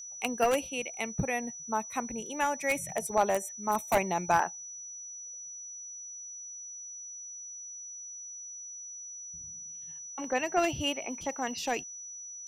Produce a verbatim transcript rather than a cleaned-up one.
and go ahead and put in my company email address as well as my phone number. I'm going to go ahead and click on show